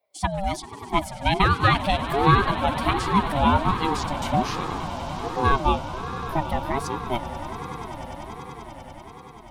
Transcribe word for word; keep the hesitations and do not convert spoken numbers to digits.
Als Männer-Agentur im Protection Global Institution. Global Cryptocurrency.